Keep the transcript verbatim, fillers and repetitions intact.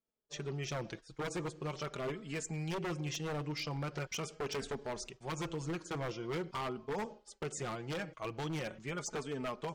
siedemdziesiątych. Sytuacja gospodarcza kraju jest nie do zniesienia na dłuższą metę przez społeczeństwo polskie. Władze to zlekceważyły albo specjalnie, albo nie. Wiele wskazuje na to,